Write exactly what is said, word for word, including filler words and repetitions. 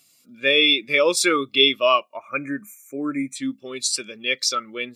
They they also gave up one hundred forty-two points to the Knicks on Wednesday.